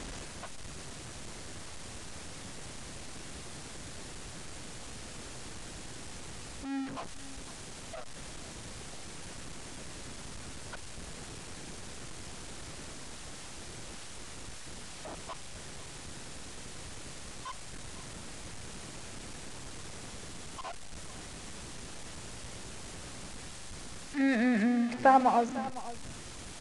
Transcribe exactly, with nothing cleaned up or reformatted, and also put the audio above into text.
امم فاهمة قصدك.